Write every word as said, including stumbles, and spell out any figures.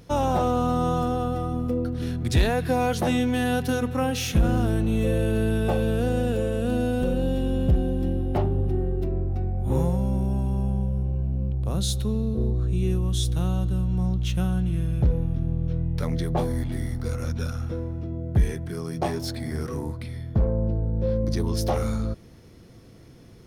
Где каждый метр прощание. Он пастух, его стадо молчание. Там, где были города, пепел и детские руки, где был страх,